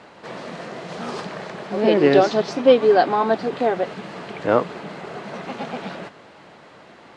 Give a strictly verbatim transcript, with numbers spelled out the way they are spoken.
Okay, don't touch the baby. Let Mama take care of it. Yep.